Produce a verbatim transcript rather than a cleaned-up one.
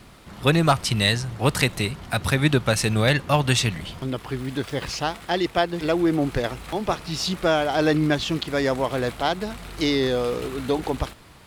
René Martinez, retraité, a prévu de passer Noël hors de chez lui. On a prévu de faire ça à l'EHPAD, là où est mon père. On participe à, à l'animation qu'il va y avoir à l'EHPAD et euh, donc on participe.